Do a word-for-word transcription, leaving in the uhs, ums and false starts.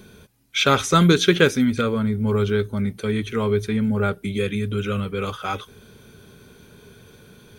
شخصاً به چه کسی می‌توانید مراجعه کنید تا یک رابطه مربیگری دوجانبه را خلق کنید؟